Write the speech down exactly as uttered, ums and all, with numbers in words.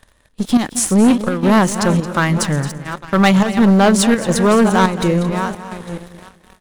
He can't sleep or rest till he finds her, for my husband loves her as well as I do.